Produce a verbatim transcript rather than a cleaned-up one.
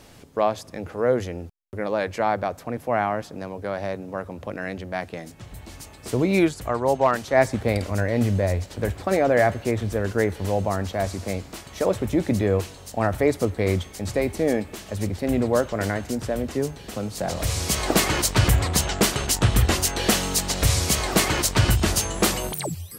rust, and corrosion. We're going to let it dry about twenty-four hours, and then we'll go ahead and work on putting our engine back in. So we used our roll bar and chassis paint on our engine bay, but there's plenty of other applications that are great for roll bar and chassis paint. Show us what you could do on our Facebook page, and stay tuned as we continue to work on our nineteen seventy-two Plymouth Satellite.